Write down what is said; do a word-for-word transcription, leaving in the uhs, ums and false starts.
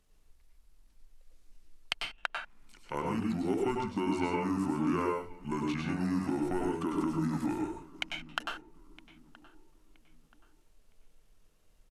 Amiduha ƒe dzigbezã wuievelia le dzinu wuieve ƒe ŋkeke wuieve.